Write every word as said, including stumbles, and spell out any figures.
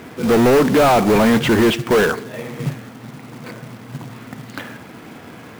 the Lord God will answer his prayer.